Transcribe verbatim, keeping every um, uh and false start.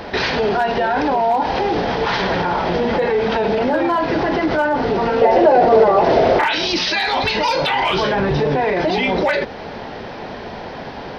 Allá no. En televisión no es mal que está temprano. ¡Ahí cero minutos! Por la noche se ve. cincuenta